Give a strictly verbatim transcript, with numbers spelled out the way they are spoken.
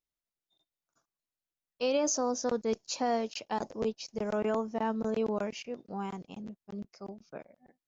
It is also the church at which the royal family worship when in Vancouver.